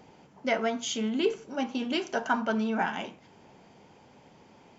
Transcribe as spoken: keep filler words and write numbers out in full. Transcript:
that when she leave when he leave the company right